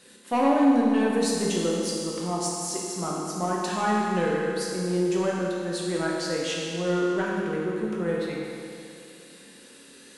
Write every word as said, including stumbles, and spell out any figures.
Following the nervous vigilance of the past six months, my tired nerves in the enjoyment of this relaxation were rapidly recuperating.